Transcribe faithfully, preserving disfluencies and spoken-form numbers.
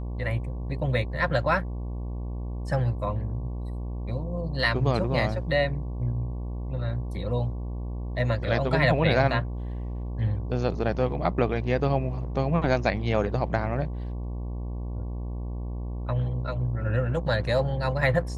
giờ này cái công việc nó áp lực quá, xong rồi còn kiểu làm đúng rồi, suốt đúng ngày rồi. suốt đêm. Ừ. Nhưng mà chịu luôn. Đây mà Giờ kiểu này ông tôi có cũng hay đọc không có thời truyện không ta? gian. Ừ. Giờ, giờ giờ này tôi cũng áp lực này kia, tôi không tôi không có thời gian rảnh nhiều để tôi học đàn nó đấy. ông ông rồi lúc mà kiểu ông ông có hay thích